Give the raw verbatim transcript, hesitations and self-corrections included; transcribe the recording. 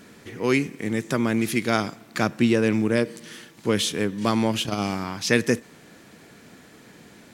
Hoy, en esta magnífica capilla del Muret, pues eh, vamos a ser testigos